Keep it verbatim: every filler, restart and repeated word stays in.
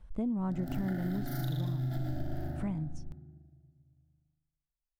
Then Roger turned and whispered to Ralph, "Friends."